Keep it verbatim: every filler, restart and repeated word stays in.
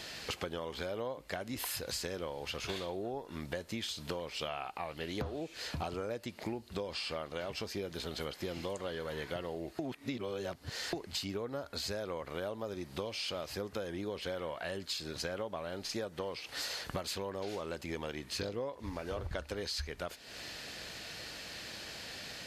Espanyol zero, Cádiz zero, Osasuna u, Betis dos, Almería u, Athletic Club dos, Real Sociedad de San Sebastián dos, Rayo Vallecano u, Girona zero, Real Madrid dos, Celta de Vigo zero, Elche zero, València dos, Barcelona u, Atlètic de Madrid zero, Mallorca tres, Getafe